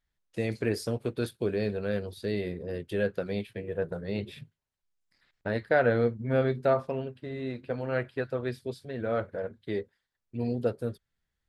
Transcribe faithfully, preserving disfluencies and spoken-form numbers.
Tenho a impressão que eu tô escolhendo, né? Não sei, é, diretamente ou indiretamente. Aí, cara, eu- meu amigo tava falando que, que a monarquia talvez fosse melhor, cara, porque não muda tanto.